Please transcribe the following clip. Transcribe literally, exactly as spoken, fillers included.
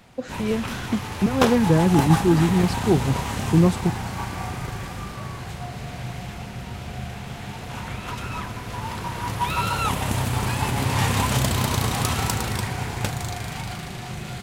Confia. Não, é verdade. Inclusive, nosso povo. O nosso povo.